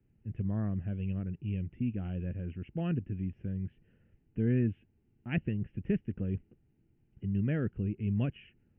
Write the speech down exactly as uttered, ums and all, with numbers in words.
and tomorrow I'm having on an E M T guy that has responded to these things, there is, I think, statistically and numerically, a much